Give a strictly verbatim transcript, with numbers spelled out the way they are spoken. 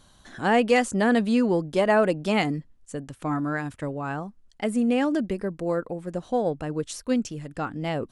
"I guess none of you will get out again," said the farmer after a while, as he nailed a bigger board over the hole by which Squinty had gotten out.